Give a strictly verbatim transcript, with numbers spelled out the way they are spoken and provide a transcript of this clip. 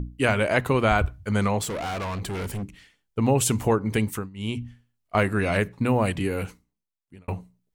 yeah, to echo that and then also add on to it, I think the most important thing for me, I agree. I had no idea, you know,